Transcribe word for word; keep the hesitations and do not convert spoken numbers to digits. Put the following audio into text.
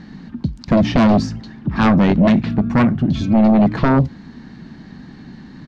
kind of shows how they make the product, which is really, really cool.